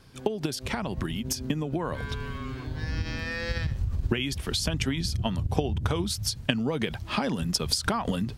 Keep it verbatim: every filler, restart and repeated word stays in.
oldest cattle breeds in the world. Raised for centuries on the cold coasts and rugged highlands of Scotland,